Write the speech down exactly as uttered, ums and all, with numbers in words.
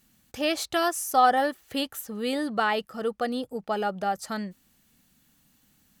थेस्टस सरल fix wheel बाइकहरू पनि उपलब्ध छन्।